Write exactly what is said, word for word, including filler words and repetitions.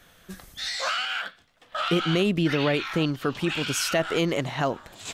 It may be the right thing for people to step in and help.